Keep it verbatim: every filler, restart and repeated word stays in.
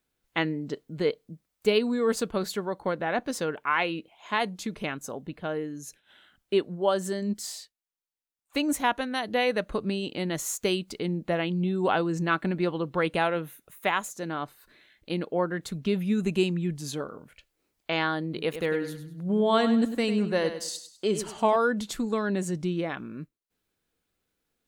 And the day we were supposed to record that episode, I had to cancel because it wasn't... Things happened that day that put me in a state in that I knew I was not going to be able to break out of fast enough in order to give you the game you deserved. And if, if there's, there's one thing, thing that is hard to learn as a D M,